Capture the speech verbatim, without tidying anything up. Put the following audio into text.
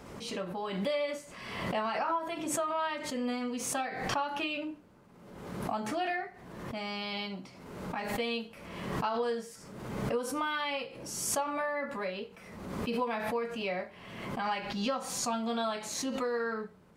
You should avoid this. And I'm like, oh, thank you so much. And then we start talking on Twitter. And I think I was, it was my summer break before my fourth year. And I'm like, yes, I'm gonna like super